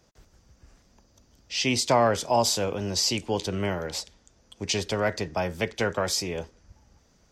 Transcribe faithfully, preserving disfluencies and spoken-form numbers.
She stars also in the sequel to "Mirrors", which is directed by Victor Garcia.